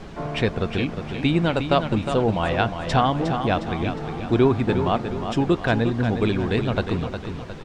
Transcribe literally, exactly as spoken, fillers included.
ക്ഷേത്രത്തിൽ തീനടത്ത ഉത്സവമായ ഛാമു യാത്രയിൽ പുരോഹിതന്മാർ ചുടുകനലിനു മുകളിലൂടെ നടക്കുന്നു.